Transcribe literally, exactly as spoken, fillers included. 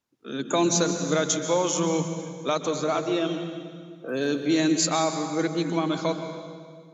koncert Braci Bożu, lato z radiem, więc a w Rybniku mamy hot